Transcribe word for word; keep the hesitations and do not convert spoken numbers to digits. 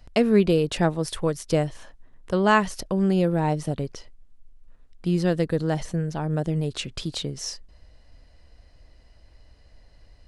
Every day travels towards death. The last only arrives at it. These are the good lessons our Mother Nature teaches.